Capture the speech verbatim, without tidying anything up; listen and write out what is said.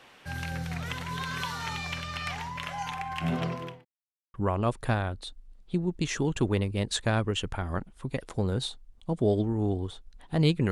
Run of cards. He would be sure to win against Scarborough's apparent forgetfulness of all rules and ignorance